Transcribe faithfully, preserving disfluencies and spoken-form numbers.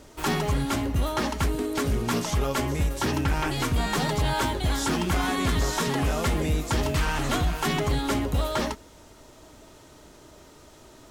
You must love me tonight. Somebody must love me tonight.